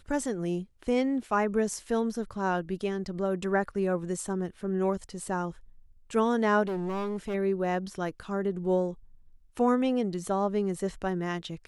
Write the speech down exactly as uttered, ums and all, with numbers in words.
Presently, thin, fibrous films of cloud began to blow directly over the summit from north to south, drawn out in long fairy webs like carded wool, forming and dissolving as if by magic.